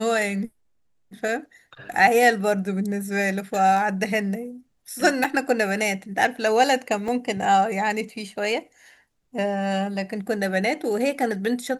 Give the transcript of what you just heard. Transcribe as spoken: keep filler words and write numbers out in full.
هو يعني فاهم، عيال برضو بالنسبة له فعدهنا يعني، خصوصا ان احنا كنا بنات. انت عارف لو ولد كان ممكن اه يعاند فيه شوية، آه لكن كنا بنات وهي كانت بنت شاطرة